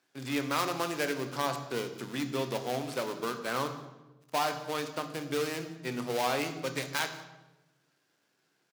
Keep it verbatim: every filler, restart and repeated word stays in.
the amount of money that it would cost to, to rebuild the homes that were burnt down, five point something billion in Hawaii, but they act